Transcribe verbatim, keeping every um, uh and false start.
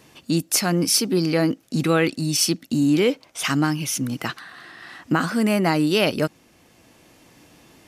이천십일 년 일월 이십이일 사망했습니다. 마흔의 나이에